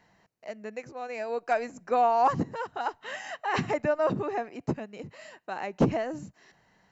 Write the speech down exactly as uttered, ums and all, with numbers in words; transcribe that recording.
and the next morning I woke up it's gone I don't know who have eaten it but I guess